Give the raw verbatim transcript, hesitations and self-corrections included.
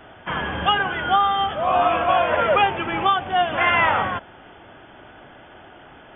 What do we want? When do we want them? Now!